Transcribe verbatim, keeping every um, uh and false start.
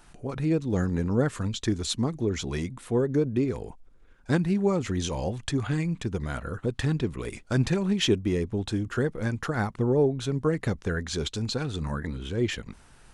what he had learned in reference to the Smugglers' League for a good deal, and he was resolved to hang to the matter attentively until he should be able to trip and trap the rogues and break up their existence as an organization.